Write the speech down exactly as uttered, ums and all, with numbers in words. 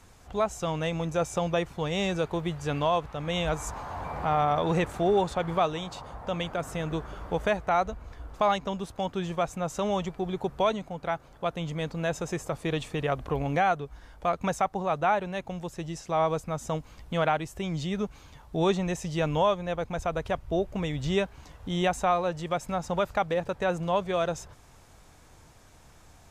população, né? Imunização da influenza, covid dezenove, também as, a, o reforço, a bivalente também está sendo ofertada. Falar então dos pontos de vacinação onde o público pode encontrar o atendimento nessa sexta-feira de feriado prolongado. Para começar por Ladário, né? Como você disse lá, a vacinação em horário estendido. Hoje, nesse dia nove, né? Vai começar daqui a pouco, meio-dia, e a sala de vacinação vai ficar aberta até as nove horas